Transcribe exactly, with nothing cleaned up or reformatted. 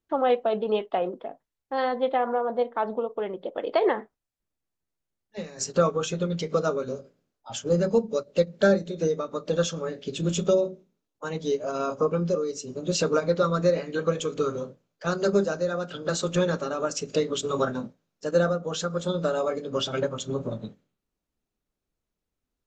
সময় পাই, দিনের টাইমটা, যেটা আমরা আমাদের কাজগুলো করে নিতে পারি, তাই না? হ্যাঁ, সেটা অবশ্যই তুমি ঠিক কথা বলে। আসলে দেখো, প্রত্যেকটা ঋতুতে বা প্রত্যেকটা সময় কিছু কিছু তো মানে কি প্রবলেম তো রয়েছে, কিন্তু সেগুলাকে তো আমাদের হ্যান্ডেল করে চলতে হলো। কারণ দেখো, যাদের আবার ঠান্ডা সহ্য হয় না তারা আবার শীতটাই পছন্দ করে না, যাদের আবার বর্ষা পছন্দ তারা আবার কিন্তু বর্ষাকালটা পছন্দ করে না।